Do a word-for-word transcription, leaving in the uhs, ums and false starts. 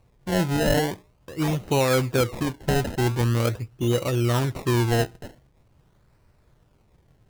as well inform the people who do not hear along to it.